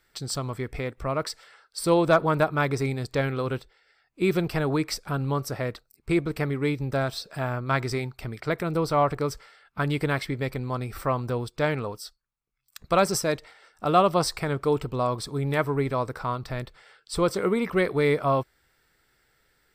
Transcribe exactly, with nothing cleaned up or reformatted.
in some of your paid products, so that when that magazine is downloaded, even kind of weeks and months ahead, people can be reading that uh, magazine, can be clicking on those articles, and you can actually be making money from those downloads. But as I said, a lot of us kind of go to blogs, we never read all the content, so it's a really great way of